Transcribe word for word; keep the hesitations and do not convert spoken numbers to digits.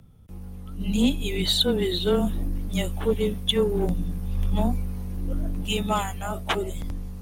ni ibisubizo nyakuri by ubuntu bw imana kuri